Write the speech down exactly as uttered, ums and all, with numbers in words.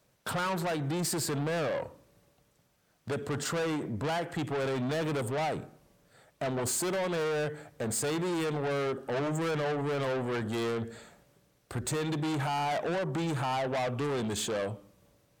Clowns like Desus and Mero that portray black people in a negative light and will sit on air and say the N-word over and over and over again, pretend to be high or be high while doing the show,